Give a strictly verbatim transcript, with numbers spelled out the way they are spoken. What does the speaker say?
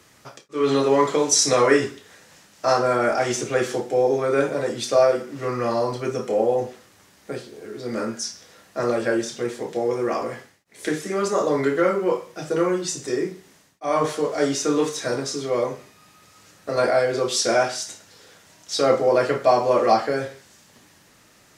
There was another one called Snowy, and uh, I used to play football with it, and it used to like run around with the ball, like it was immense, and like I used to play football with a rabbit. fifteen wasn't that long ago, but I don't know what I used to do. Oh, for, I used to love tennis as well, and like I was obsessed, so I bought like a Babolat racket,